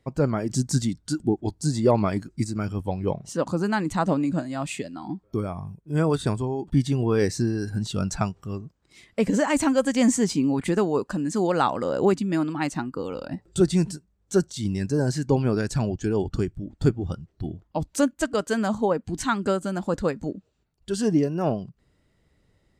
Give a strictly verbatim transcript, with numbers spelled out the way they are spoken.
再买一支自己自我我自己要买一个一支麦克风用。是哦，可是那你插头你可能要选哦。对啊，因为我想说毕竟我也是很喜欢唱歌。欸，可是爱唱歌这件事情我觉得我可能是我老了，欸，我已经没有那么爱唱歌了。欸，最近这这几年真的是都没有在唱，我觉得我退步退步很多。哦，这这个真的会不唱歌真的会退步，就是连那种